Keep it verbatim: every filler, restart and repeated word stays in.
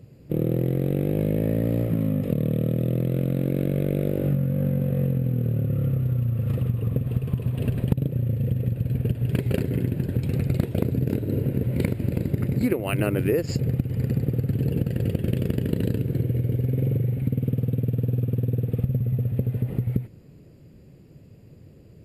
You don't want none of this.